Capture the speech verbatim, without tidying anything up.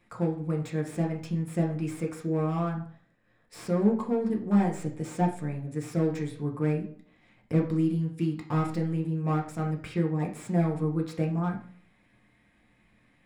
Cold winter of seventeen seventy-six wore on. So cold it was that the suffering of the soldiers were great, their bleeding feet often leaving marks on the pure white snow over which they marched.